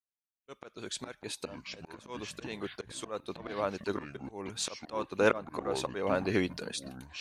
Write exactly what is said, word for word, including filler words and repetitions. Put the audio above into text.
Lõpetuseks märkis ta, et ka soodustrahinguteks suletud abivahendite grupi puhul saab taotleda erandkorras abivahendi hüvitamist.